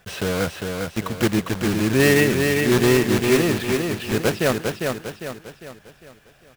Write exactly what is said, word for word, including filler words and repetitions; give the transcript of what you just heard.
découper des coupes de bébé, violer, violer, violer, je sais pas si, je sais pas si, je sais pas si, je sais pas si.